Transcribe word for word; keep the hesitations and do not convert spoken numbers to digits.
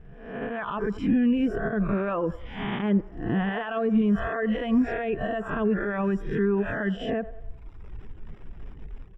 uh, opportunities or growth. And uh, that always means hard things, right? That's how we grow, is through hardship.